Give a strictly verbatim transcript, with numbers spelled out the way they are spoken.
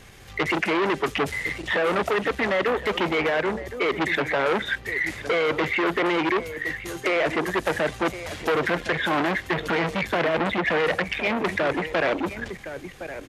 Es increíble porque se da uno cuenta primero de que llegaron eh, disfrazados, eh, vestidos de negro, eh, haciéndose pasar por, por otras personas, después dispararon sin saber a quién le estaban disparando.